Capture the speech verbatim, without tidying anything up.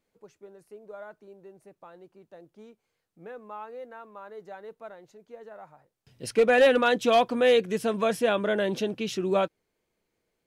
पुष्पेंद्र सिंह द्वारा तीन दिन से पानी की टंकी में मांगे न माने जाने पर अनशन किया जा रहा है। इसके पहले हनुमान चौक में एक दिसंबर से आमरण अनशन की शुरुआत